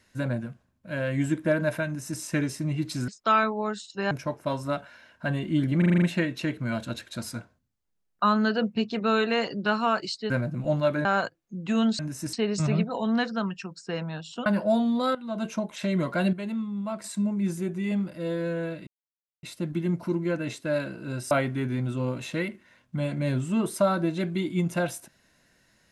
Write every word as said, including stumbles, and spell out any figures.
izlemedim. Eee, Yüzüklerin Efendisi serisini hiç izlemedim. Star Wars veya Çok fazla hani ilgimi şey çekmiyor aç- açıkçası. anladım. Peki böyle daha işte İzlemedim. Onlar benim ya Dune Efendisi. Hı serisi hı. gibi onları da mı çok sevmiyorsun? Hani onlarla da çok şeyim yok. Hani benim maksimum izlediğim eee, işte bilim kurgu ya da işte e, sci dediğimiz o şey me- mevzu sadece bir Interstellar